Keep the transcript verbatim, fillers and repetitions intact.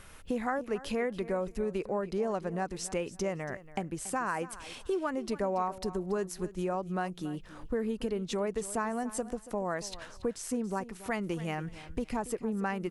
He hardly cared to go through the ordeal of another state dinner, and besides, he wanted to go off to the woods with the old monkey, where he could enjoy the silence of the forest, which seemed like a friend to him because it reminded